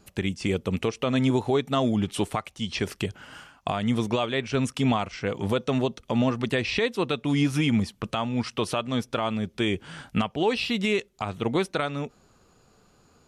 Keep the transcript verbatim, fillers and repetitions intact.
авторитетом, то, что она не выходит на улицу фактически, не возглавляет женские марши. В этом вот, может быть, ощущается вот эта уязвимость, потому что, с одной стороны, ты на площади, а с другой стороны,